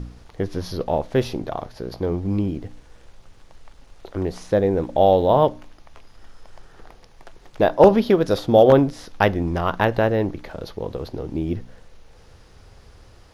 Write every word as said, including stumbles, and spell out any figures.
because this is all fishing docks, so there's no need. I'm just setting them all up. Now over here with the small ones, I did not add that in because, well, there was no need.